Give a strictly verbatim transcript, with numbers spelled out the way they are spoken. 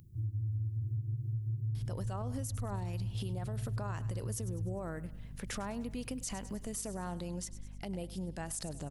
But with all his pride, he never forgot that it was a reward for trying to be content with his surroundings and making the best of them.